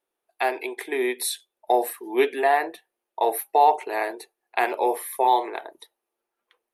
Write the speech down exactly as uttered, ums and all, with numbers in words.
and includes of woodland, of parkland and of farmland.